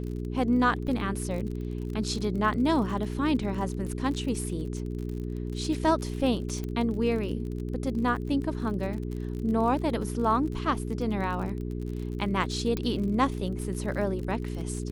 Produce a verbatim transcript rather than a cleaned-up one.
had not been answered, and she did not know how to find her husband's country seat. She felt faint and weary, but did not think of hunger, nor that it was long past the dinner hour, and that she had eaten nothing since her early breakfast.